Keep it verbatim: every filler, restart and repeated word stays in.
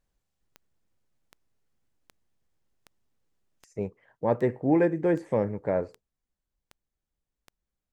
Sim. Um water cooler de dois fãs, no caso.